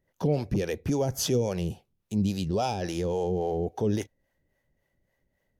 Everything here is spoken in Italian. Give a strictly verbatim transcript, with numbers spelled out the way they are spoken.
compiere più azioni individuali o collettive